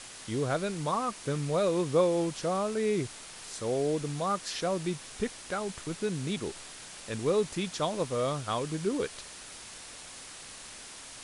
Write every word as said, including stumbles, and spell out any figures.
You haven't marked them well, though, Charlie. So the marks shall be picked out with a needle, and we'll teach Oliver how to do it.